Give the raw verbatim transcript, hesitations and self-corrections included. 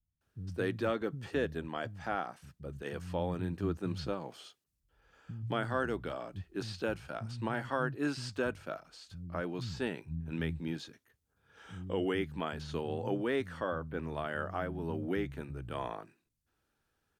They dug a pit in my path, but they have fallen into it themselves. My heart, O God, is steadfast. My heart is steadfast. I will sing and make music. Awake, my soul. Awake, harp and lyre. I will awaken the dawn.